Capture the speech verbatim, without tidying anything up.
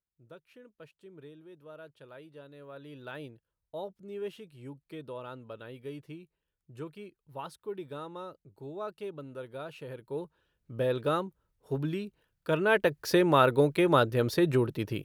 दक्षिण पश्चिम रेलवे द्वारा चलाई जाने वाली लाइन औपनिवेशिक युग के दौरान बनाई गई थी, जो कि वास्को डी गामा, गोवा के बंदरगाह शहर को बेलगाम, हुबली, कर्नाटक से मार्गों के माध्यम से जोड़ती थी।